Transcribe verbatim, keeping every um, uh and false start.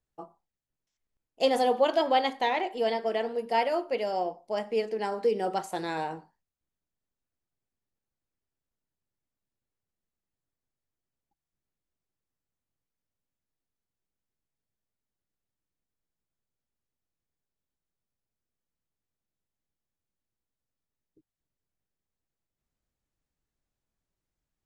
En los aeropuertos van a estar y van a cobrar muy caro, pero puedes pedirte un auto y no pasa nada.